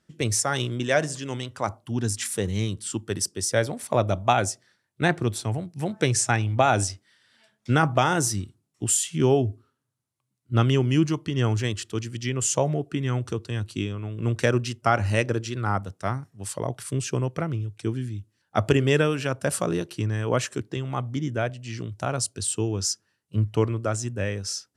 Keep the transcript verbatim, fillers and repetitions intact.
pensar em milhares de nomenclaturas diferentes, super especiais. Vamos falar da base, né, produção? Vamos, vamos pensar em base? Na base, o C E O, na minha humilde opinião, gente, estou dividindo só uma opinião que eu tenho aqui. Eu não, não quero ditar regra de nada, tá? Vou falar o que funcionou para mim, o que eu vivi. A primeira eu já até falei aqui, né? Eu acho que eu tenho uma habilidade de juntar as pessoas em torno das ideias.